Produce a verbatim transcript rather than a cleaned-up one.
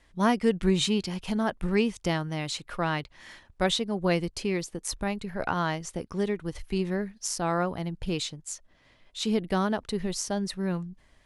"My good Brigitte, I cannot breathe down there," she cried, brushing away the tears that sprang to her eyes that glittered with fever, sorrow, and impatience. She had gone up to her son's room.